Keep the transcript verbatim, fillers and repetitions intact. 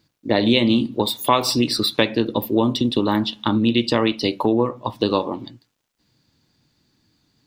Gallieni was falsely suspected of wanting to launch a military takeover of the government.